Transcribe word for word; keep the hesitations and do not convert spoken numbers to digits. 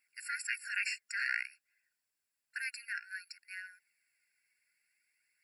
At first I thought I should die, but I do not mind it now.